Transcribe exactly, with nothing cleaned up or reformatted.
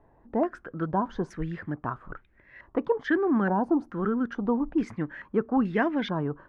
текст, додавши своїх метафор. Таким чином ми разом створили чудову пісню, яку, я вважаю,